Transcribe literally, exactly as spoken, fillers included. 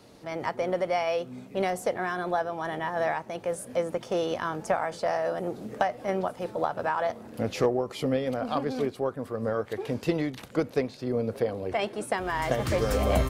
And at the end of the day, you know, sitting around and loving one another, I think, is, is the key um, to our show and, but, and what people love about it. It sure works for me, and obviously it's working for America. Continued good things to you and the family. Thank you so much. Thank I appreciate it.